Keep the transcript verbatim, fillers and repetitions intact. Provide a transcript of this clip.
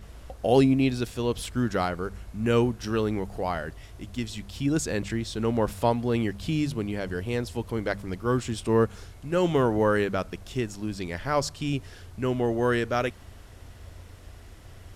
All you need is a Phillips screwdriver, no drilling required. It gives you keyless entry, so no more fumbling your keys when you have your hands full coming back from the grocery store. No more worry about the kids losing a house key. No more worry about it.